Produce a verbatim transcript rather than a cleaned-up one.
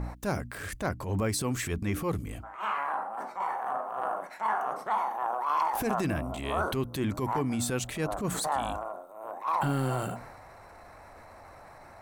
Tak, tak, obaj są w świetnej formie. Ferdynandzie, to tylko komisarz Kwiatkowski. A...